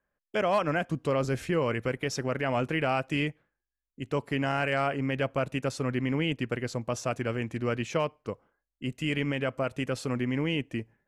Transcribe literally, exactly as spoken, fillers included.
Però non è tutto rose e fiori, perché se guardiamo altri dati, i token area in media partita sono diminuiti perché sono passati da ventidue a diciotto, i tiri in media partita sono diminuiti,